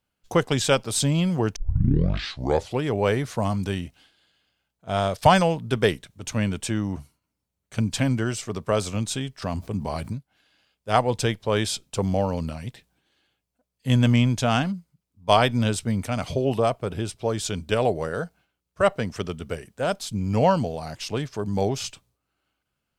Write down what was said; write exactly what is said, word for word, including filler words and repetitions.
Quickly set the scene. We're roughly away from the uh, final debate between the two contenders for the presidency, Trump and Biden. That will take place tomorrow night. In the meantime, Biden has been kind of holed up at his place in Delaware, prepping for the debate. That's normal, actually, for most